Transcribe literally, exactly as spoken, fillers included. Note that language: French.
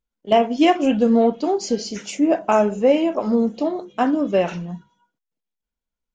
La Vierge de Monton se situe à vers Monton en Auvergne.